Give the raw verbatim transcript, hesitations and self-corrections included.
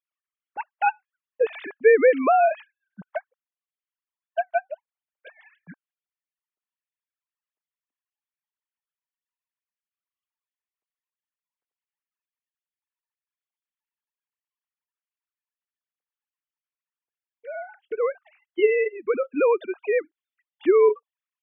Beben más. Pero, y bueno, lo otro es que yo